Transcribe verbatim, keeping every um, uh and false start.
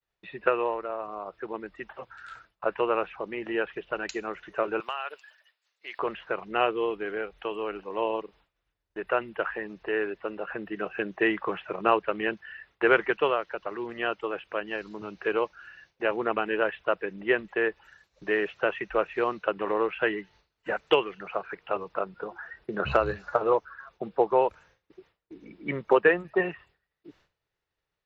He visitado ahora hace un momentito a todas las familias que están aquí en el Hospital del Mar y consternado de ver todo el dolor de tanta gente, de tanta gente inocente, y consternado también de ver que toda Cataluña, toda España, el mundo entero, de alguna manera está pendiente de esta situación tan dolorosa y, y a todos nos ha afectado tanto y nos ha dejado un poco impotentes